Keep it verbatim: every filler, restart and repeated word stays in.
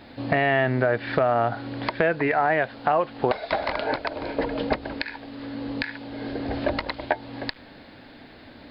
and I've uh, fed the I F output